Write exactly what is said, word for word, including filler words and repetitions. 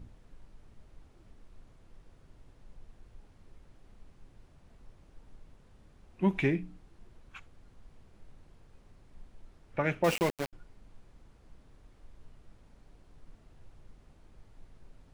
Ok. T'arrives pas à choisir.